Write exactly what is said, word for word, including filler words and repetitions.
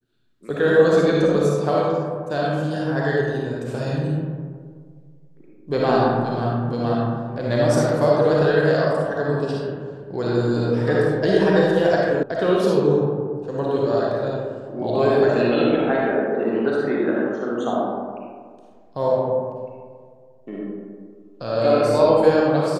فكرة كويسة جدا، بس تحاول تعمل فيها حاجة جديدة، انت فاهمني؟ بمعنى بمعنى بمعنى ان مثلا الفوائد دلوقتي تقريبا هي اكتر حاجة منتشرة، والحاجات اي حاجة فيها اكل اكل ولبس وهدوم، عشان برضه يبقى كده الموضوع يبقى وخلي بالك من كده. حاجة، الاندستري ده مشكلته صعبة. اه. مم. آه، كمل. صعبة فيها منافسة.